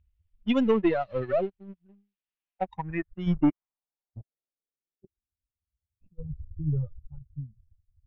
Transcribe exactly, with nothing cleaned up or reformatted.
even though they are a relatively small community, they to the country.